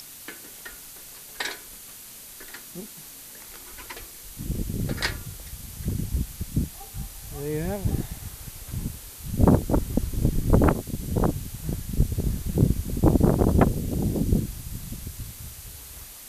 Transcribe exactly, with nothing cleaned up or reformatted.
There you have it.